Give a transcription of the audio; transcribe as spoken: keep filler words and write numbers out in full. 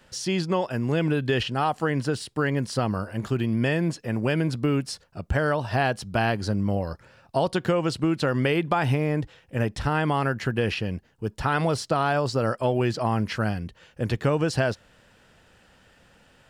Seasonal and limited edition offerings this spring and summer, including men's and women's boots, apparel, hats, bags, and more. Alta-Covas boots are made by hand in a time-honored tradition with timeless styles that are always on trend. And Tecovas has